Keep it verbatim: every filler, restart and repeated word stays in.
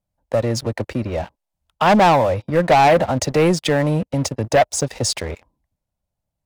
that is Wikipedia. I'm Alloy, your guide on today's journey into the depths of history.